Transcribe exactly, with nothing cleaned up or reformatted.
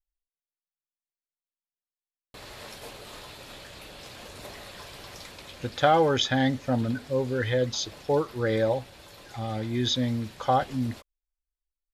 The towers hang from an overhead support rail uh, using cotton